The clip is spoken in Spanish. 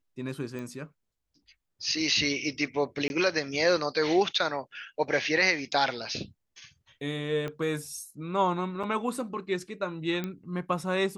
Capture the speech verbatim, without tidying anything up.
tiene su esencia. Sí, sí, y tipo, películas de miedo no te gustan o, o prefieres evitarlas. Eh, pues no, no, no me gustan porque es que también me pasa eso